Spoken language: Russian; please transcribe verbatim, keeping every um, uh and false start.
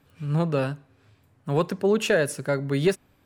Ну да. Вот и получается, как бы, если